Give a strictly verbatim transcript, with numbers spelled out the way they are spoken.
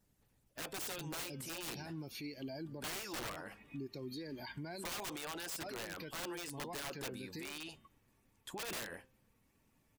Episode nineteen. الهامة في العلبة Baylor لتوزيع الأحمال. Follow me on Instagram, Unreasonable Doubt W V, Twitter